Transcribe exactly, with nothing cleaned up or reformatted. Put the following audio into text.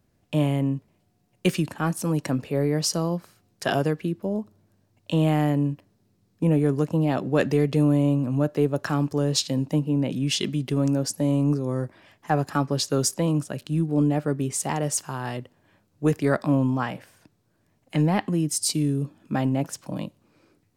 And if you constantly compare yourself to other people and, you know, you're looking at what they're doing and what they've accomplished and thinking that you should be doing those things or have accomplished those things, like you will never be satisfied with your own life. And that leads to my next point.